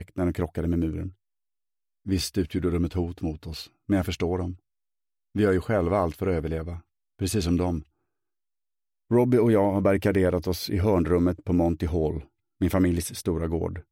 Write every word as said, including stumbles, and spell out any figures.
när de krockade med muren. Visst utgjorde de ett hot mot oss, men jag förstår dem. Vi har ju själva allt för att överleva, precis som dem. Robbie och jag har barrikaderat oss i hörnrummet på Monty Hall, min familjs stora gård,